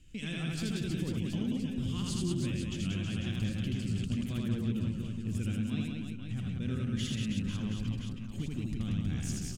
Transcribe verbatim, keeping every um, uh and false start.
Yeah, I've said this before. The only possible advantage that I have to have kids as a twenty-five-year-old is that I might have a better understanding of how quickly time passes.